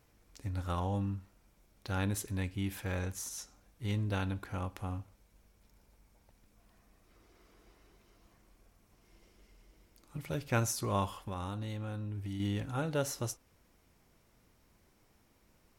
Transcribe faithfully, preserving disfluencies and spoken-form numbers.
den Raum deines Energiefelds in deinem Körper. Und vielleicht kannst du auch wahrnehmen, wie all das, was